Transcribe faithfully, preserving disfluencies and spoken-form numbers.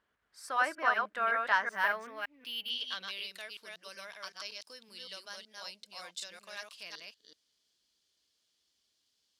ছয় পইণ্টৰ touchdown T D আমেৰিকাৰ ফুটবলৰ আটাইতকৈ মূল্যৱান পইণ্ট অৰ্জন কৰা খেলে